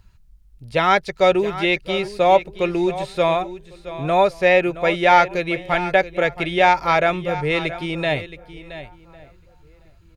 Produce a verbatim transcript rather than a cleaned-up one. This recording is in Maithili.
जाँच करू जे कि शॉपक्लूज सँ नओ सए रुपैआक रिफन्डक प्रक्रिया आरम्भ भेल की नहि।